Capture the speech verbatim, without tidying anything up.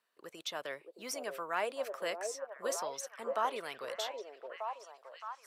with each other using a variety of clicks, whistles, and body language.